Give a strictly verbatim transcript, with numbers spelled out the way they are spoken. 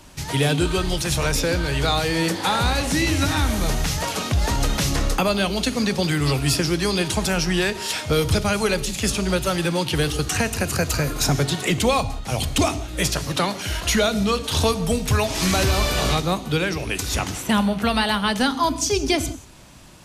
Il est à deux doigts de monter sur la scène, il va arriver. Azizam. Ah ben on est remonté comme des pendules aujourd'hui, c'est jeudi, on est le trente et un juillet. Euh, préparez-vous à la petite question du matin évidemment qui va être très très très très sympathique. Et toi, alors toi Esther Coutin, tu as notre bon plan malin radin de la journée. C'est un bon plan malin radin anti-gaspillage.